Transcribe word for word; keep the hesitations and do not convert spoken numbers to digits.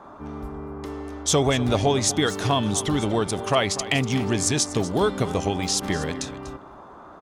So when the Holy Spirit comes through the words of Christ and you resist the work of the Holy Spirit,